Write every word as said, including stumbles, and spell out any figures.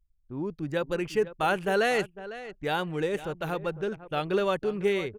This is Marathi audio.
तू तुझ्या परीक्षेत पास झालायस, त्यामुळे स्वतःबद्दल चांगलं वाटून घे.